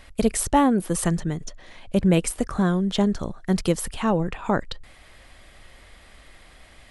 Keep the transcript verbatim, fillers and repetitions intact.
It expands the sentiment. It makes the clown gentle and gives the coward heart.